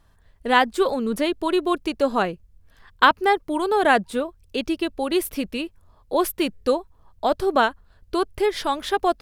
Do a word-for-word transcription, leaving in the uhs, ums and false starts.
রাজ্য অনুযায়ী পরিবর্তিত হয়; আপনার পুরনো রাজ্য এটিকে পরিস্থিতি, অস্তিত্ব অথবা তথ্যের শংসাপত্র